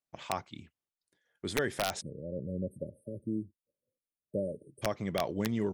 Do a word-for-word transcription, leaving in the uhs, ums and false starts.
hockey. It was very fascinating. I don't know enough about hockey, but talking about when you were